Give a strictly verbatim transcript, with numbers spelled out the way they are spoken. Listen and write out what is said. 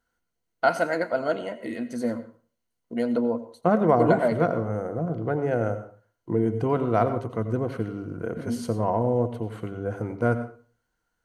احسن حاجه في المانيا الالتزام والانضباط اه دي في كل معروف. لا حاجه. لا ألمانيا من الدول العالم المتقدمة في ال- في مم. الصناعات وفي الهندسة